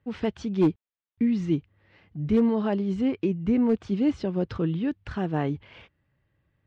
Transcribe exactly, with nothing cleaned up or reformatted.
fatigué, usé, démoralisé et démotivé sur votre lieu de travail.